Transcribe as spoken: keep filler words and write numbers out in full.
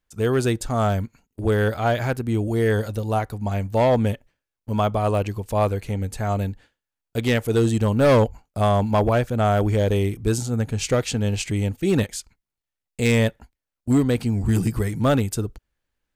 There was a time where I had to be aware of the lack of my involvement when my biological father came in town. And again, for those of you who don't know, um, my wife and I, we had a business in the construction industry in Phoenix, and we were making really great money to the